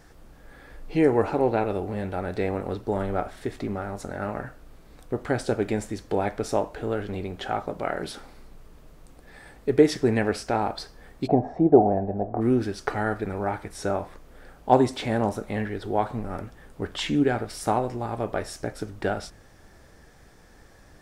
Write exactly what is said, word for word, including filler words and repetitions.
Here we're huddled out of the wind on a day when it was blowing about fifty miles an hour. We're pressed up against these black basalt pillars and eating chocolate bars. It basically never stops. You can see the wind and the grooves it's carved in the rock itself. All these channels that Andrea's walking on were chewed out of solid lava by specks of dust.